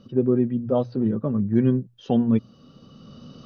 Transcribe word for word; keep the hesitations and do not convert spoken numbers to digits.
de böyle bir iddiası bile yok ama günün sonuna